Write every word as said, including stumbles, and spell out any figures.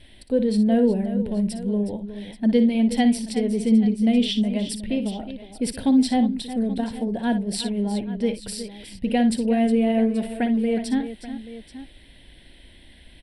Good is nowhere in point of law, and in the intensity of his indignation against Pivot, his contempt for a baffled adversary like Dix began to wear the air of a friendly attack.